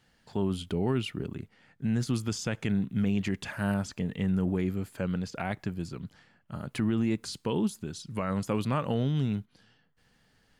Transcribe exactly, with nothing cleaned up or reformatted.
closed doors, really. And this was the second major task in, in the wave of feminist activism, uh, to really expose this violence that was not only